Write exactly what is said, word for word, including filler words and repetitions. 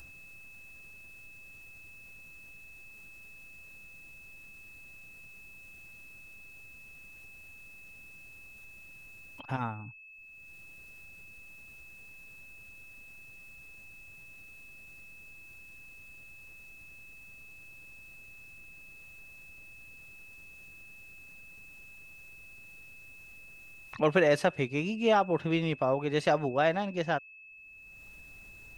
हाँ। और फिर ऐसा फेंकेगी कि आप उठ भी नहीं पाओगे, जैसे अब हुआ है ना इनके साथ।